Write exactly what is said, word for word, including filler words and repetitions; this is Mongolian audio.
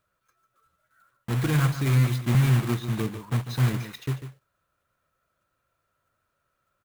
Өдрийн хагасыг ингэж дэмий өнгөрөөсөндөө бухимдсан элэгчид